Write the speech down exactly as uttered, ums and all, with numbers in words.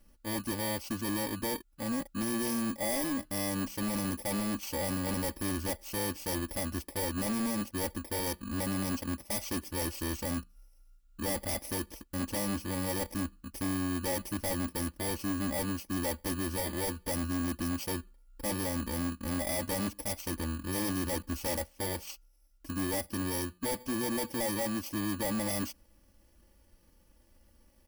Our grass is a little bit on it. Moving on, um, someone in the comments on one of our previous episodes said we can't just call it monuments, we have to call it monuments and classics races, and yeah, Patrick, in terms when we're looking to the two thousand twenty-four season, obviously that big result was Ben Healy being so prevalent in, in the Ardennes Classic, and really, like you said, a force to be reckoned with. What does it look like? Obviously we've got Milan's